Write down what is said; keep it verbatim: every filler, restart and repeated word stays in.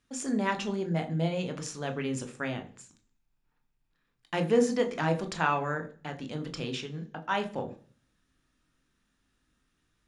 Listen naturally met many of the celebrities of France. I visited the Eiffel Tower at the invitation of Eiffel.